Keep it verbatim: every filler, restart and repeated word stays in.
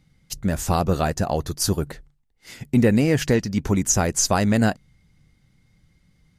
nicht mehr fahrbereite Auto zurück. In der Nähe stellte die Polizei zwei Männer